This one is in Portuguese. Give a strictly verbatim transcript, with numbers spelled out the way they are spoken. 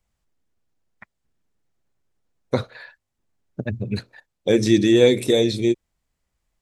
Eu diria que às vezes.